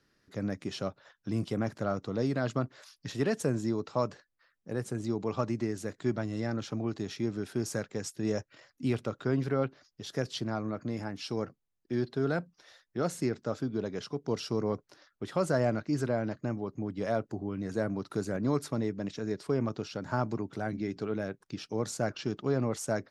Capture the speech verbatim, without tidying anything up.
ennek is a linkje megtalálható leírásban, és egy recenziót had, recenzióból hadd idézzek, Kőbányai János, a Múlt és Jövő főszerkesztője írt a könyvről, és kezd csinálnak néhány sor őtőle. Ő azt írta a Függőleges koporsóról, hogy hazájának, Izraelnek nem volt módja elpuhulni az elmúlt közel nyolcvan évben, és ezért folyamatosan háborúk lángjaitól ölelt kis ország, sőt olyan ország,